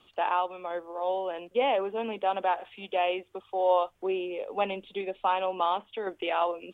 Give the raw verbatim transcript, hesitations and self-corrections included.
the album overall. And yeah, it was only done about a few days before we went in to do the final master of the album.